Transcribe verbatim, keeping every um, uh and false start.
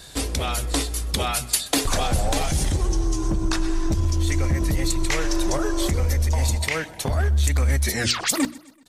Box, box, box, box. She gon' enter and she twerk, twerk. She gon' enter and she twerk, twerk. She gon' enter and she